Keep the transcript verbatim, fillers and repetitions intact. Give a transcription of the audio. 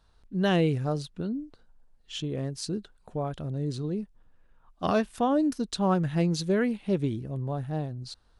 "Nay, husband," she answered, quite uneasily, "I find the time hangs very heavy on my hands."